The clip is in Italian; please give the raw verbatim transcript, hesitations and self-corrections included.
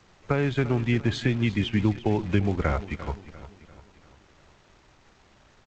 Il paese non diede segni di sviluppo demografico.